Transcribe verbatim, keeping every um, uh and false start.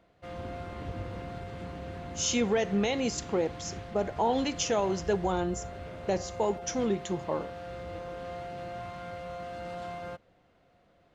She read many scripts, but only chose the ones that spoke truly to her.